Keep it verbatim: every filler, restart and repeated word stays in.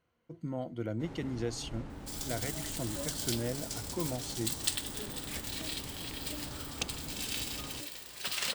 Le développement de la mécanisation, la réduction du personnel a commencé.